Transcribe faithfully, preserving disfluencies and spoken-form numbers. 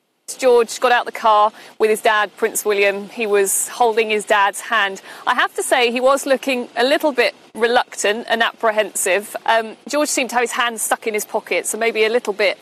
George got out the car with his dad, Prince William. He was holding his dad's hand. I have to say he was looking a little bit reluctant and apprehensive. Um, George seemed to have his hand stuck in his pocket, so maybe a little bit